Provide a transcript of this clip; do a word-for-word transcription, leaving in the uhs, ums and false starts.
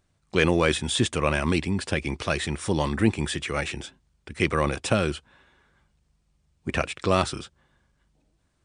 Glenn always insisted on our meetings taking place in full-on drinking situations, to keep her on her toes. We touched glasses.